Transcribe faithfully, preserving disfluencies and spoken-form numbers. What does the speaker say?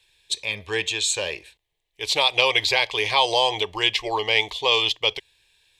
and bridge is safe. It's not known exactly how long the bridge will remain closed, but the